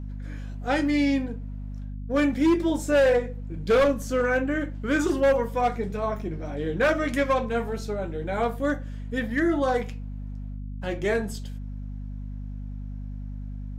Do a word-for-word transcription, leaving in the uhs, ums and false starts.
I mean, when people say, don't surrender, this is what we're fucking talking about here. Never give up, never surrender. Now, if we're, if you're like, against